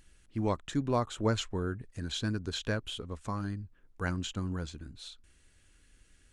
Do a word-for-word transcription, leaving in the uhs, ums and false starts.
He walked two blocks westward and ascended the steps of a fine brownstone residence.